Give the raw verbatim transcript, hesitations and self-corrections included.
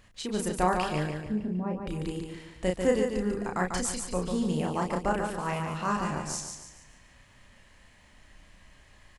She was a dark-haired, pink and white beauty that flitted through artistic bohemia like a butterfly in a hothouse.